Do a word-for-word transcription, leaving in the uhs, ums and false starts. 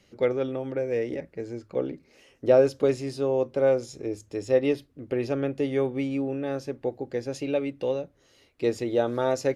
recuerdo el nombre de ella, que es Scully. Ya después hizo otras este, series, precisamente yo vi una hace poco, que esa sí la vi toda, que se llama Sex